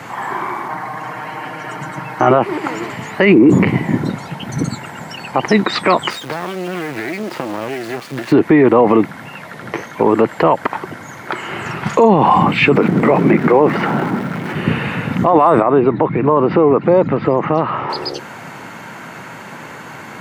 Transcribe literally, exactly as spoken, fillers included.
And I think, I think Scott's down in the ravine somewhere. He's just disappeared over the, over the top. Oh, should have brought me gloves. All I've had is a bucket load of silver paper so far.